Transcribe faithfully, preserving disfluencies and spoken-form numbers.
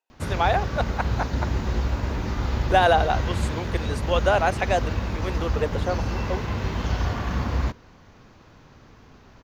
معايا لا لا لا بص ممكن الاسبوع ده انا عايز حاجه اليومين دول بجد عشان مخنوق قوي.